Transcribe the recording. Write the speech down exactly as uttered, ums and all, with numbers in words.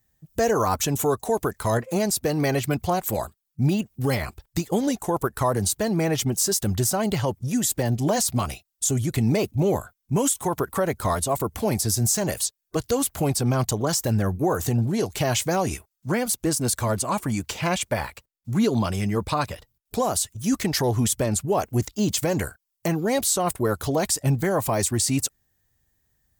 better option for a corporate card and spend management platform. Meet Ramp, the only corporate card and spend management system designed to help you spend less money so you can make more. Most corporate credit cards offer points as incentives, but those points amount to less than their worth in real cash value. Ramp's business cards offer you cash back, real money in your pocket. Plus, you control who spends what with each vendor. And Ramp software collects and verifies receipts